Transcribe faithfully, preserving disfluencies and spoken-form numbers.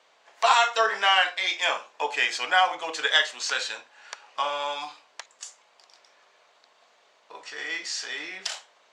five thirty-nine a m Okay, so now we go to the actual session. Um, okay, save.